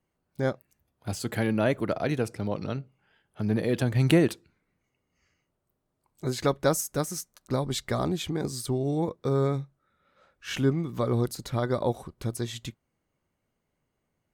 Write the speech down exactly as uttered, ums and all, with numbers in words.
Ja. Hast du keine Nike- oder Adidas-Klamotten an, haben deine Eltern kein Geld. Also ich glaube, das, das ist, glaube ich, gar nicht mehr so äh, schlimm, weil heutzutage auch tatsächlich die